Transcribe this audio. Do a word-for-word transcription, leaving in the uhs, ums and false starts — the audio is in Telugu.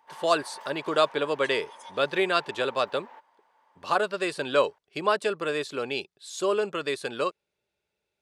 ఫాల్స్ అని కూడా పిలువబడే బద్రీనాథ్ జలపాతం భారతదేశంలో హిమాచల్ ప్రదేశ్ లోని సోలన్ ప్రదేశంలో